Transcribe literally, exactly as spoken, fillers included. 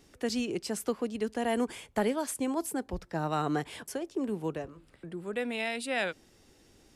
kteří často chodí do terénu, tady vlastně moc nepotkáváme. Co je tím důvodem? Důvodem je, že